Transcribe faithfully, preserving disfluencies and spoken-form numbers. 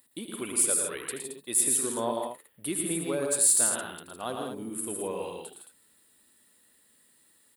Equally celebrated is his remark, "Give me where to stand, and I will move the world."